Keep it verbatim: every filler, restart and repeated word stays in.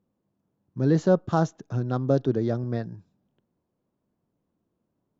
Melissa passed her number to the young man